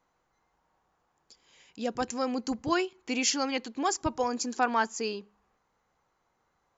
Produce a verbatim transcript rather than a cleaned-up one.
я по твоему тупой ты решила мне тут мозг пополнить информацией